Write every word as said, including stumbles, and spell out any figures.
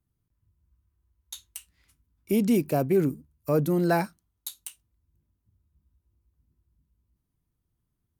Eid-el-Kabir ọdún ńlá.